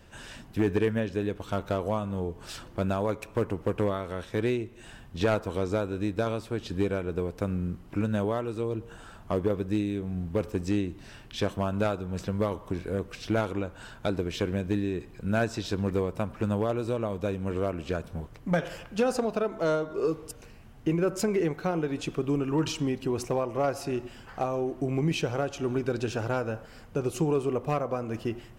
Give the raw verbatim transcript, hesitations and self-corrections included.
دوی درې میاشتې دلې په خاکاغوانو په ناوه کې پټو پټو هغه اخري جات و غذا د دې دغه سوه چې دی راله د وطن پلونه یې والوځول او بیا به دې برته ځي شیخ مهنداد و مسلم باغ کوچلاغله هلته به شرمېدلي ناستې چې موږ د وطن پلونه والوځول او دا یې موږ رالو جات مو وکړي. بله جناب صاحب محترم، یعنې دا څنګه امکان لري چې په دونه لوړ شمېر کې وسلوال راسي او عمومي شهرا چې لومړۍ درجه شهرا ده دا د څو ورځو لپاره باندې کې